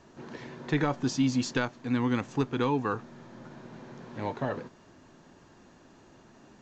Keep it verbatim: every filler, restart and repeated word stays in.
Take off this easy stuff, and then we're going to flip it over and we'll carve it.